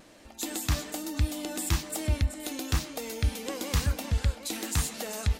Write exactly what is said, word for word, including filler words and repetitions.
Just let the music take you there. Just love.